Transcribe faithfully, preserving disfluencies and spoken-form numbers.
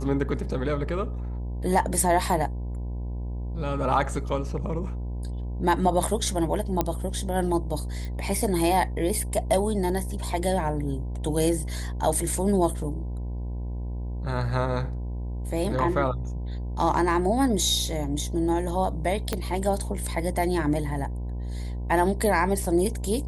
من انت كنت بتعمليه قبل كده؟ لا بصراحة لا. لا ده انا عكسك خالص في الحوار ده. ما, ما بخرجش، ما انا بقولك ما بخرجش بره المطبخ. بحس ان هي ريسك قوي ان انا اسيب حاجة على البوتاجاز او في الفرن واخرج. اها. فاهم هو انا. فعلا. اه انا عموما مش مش من النوع اللي هو بركن حاجة وادخل في حاجة تانية اعملها، لا. انا ممكن اعمل صينية كيك